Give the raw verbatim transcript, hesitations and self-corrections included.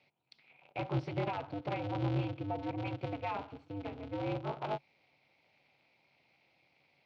È considerato tra i monumenti maggiormente legati sin dal Medioevo alla